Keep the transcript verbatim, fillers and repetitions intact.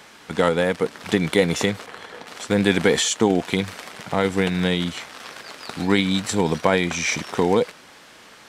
ago there, but didn't get anything. So then did a bit of stalking over in the reeds, or the bay as you should call it.